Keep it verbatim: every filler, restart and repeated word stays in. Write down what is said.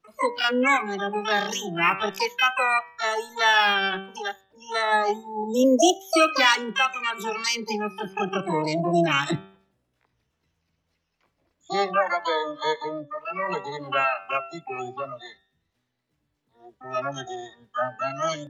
soprannome da dove arriva, perché è stato eh, il, il, il, l'indizio che ha aiutato maggiormente i nostri ascoltatori a indovinare. Sì, no, vabbè, è, è un soprannome che viene da, da piccolo, diciamo che è un soprannome che da, da noi